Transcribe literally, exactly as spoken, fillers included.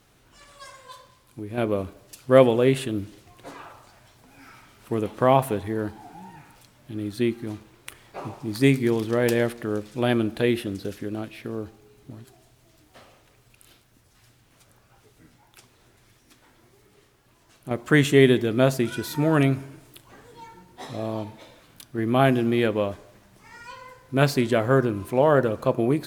We have a revelation for the prophet here in Ezekiel. Ezekiel is right after Lamentations, if you're not sure. I appreciated the message this morning. Uh, reminded me of a message I heard in Florida a couple weeks